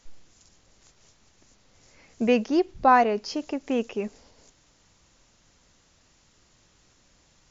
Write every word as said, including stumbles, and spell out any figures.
Беги, паря, чики-пики.